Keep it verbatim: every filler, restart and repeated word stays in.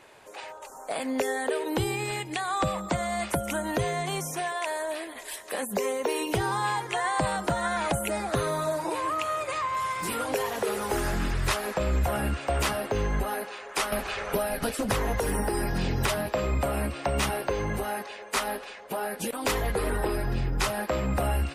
And I don't need no explanation, 'cause baby, your love I set on. You don't gotta go to work, work, work, work, work, work, but you gotta put in work, work, work, work, work, work, work. You don't gotta go to work, work, work,